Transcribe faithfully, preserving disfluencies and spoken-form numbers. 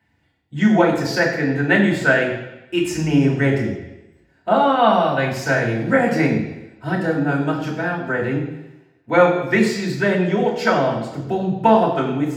You wait a second and then you say, it's near Reading. Ah, they say, Reading. I don't know much about Reading. Well, this is then your chance to bombard them with